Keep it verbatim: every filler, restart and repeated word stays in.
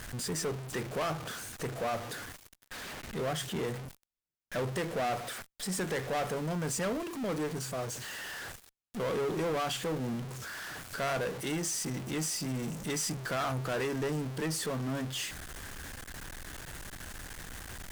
Não sei se é o T quatro. T quatro. Eu acho que é. É o T quatro. Não sei se é T quatro, é o nome assim. É o único modelo que eles fazem. Eu, eu, eu acho que é o único. Cara, esse, esse, esse carro, cara, ele é impressionante.